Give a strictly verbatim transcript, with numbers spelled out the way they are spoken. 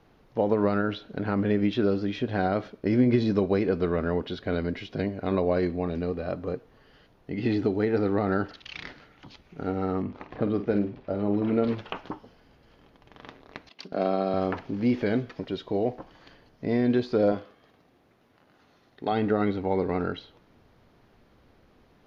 of all the runners and how many of each of those you should have. It even gives you the weight of the runner, which is kind of interesting. I don't know why you want to know that, but it gives you the weight of the runner. Um, comes with an, an aluminum uh, V-fin, which is cool, and just a line drawings of all the runners.